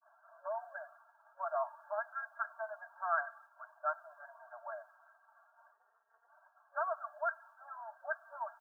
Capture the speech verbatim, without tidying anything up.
Loman put a hundred percent of his time with nothing getting in the way. Some of the worst, worst